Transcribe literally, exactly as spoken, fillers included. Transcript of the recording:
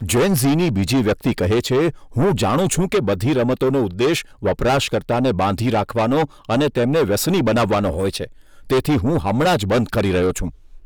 જેન Zini બીજી વ્યક્તિ કહે છે, હું જાણું છું કે બધી રમતોનો ઉદ્દેશ વપરાશકર્તાને બાંધી રાખવાનો અને તેમને વ્યસની બનાવવાનો હોય છે. તેથી હું હમણાં જ બંધ કરી રહ્યો છું.